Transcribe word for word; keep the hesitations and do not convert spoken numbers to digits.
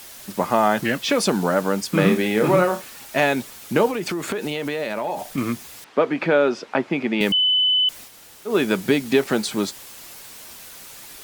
behind, yep. show some reverence maybe mm-hmm. or whatever. And nobody threw a fit in the N B A at all. Mm-hmm. But because I think in the N B A, really the big difference was